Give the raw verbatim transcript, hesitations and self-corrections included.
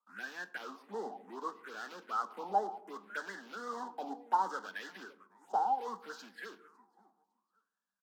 नयाँ टाइल्सले मेरो पुरानो बाथरुमलाई एकदमै नयाँ अनि ताजा बनाइदियो। साह्रै खुसी छु।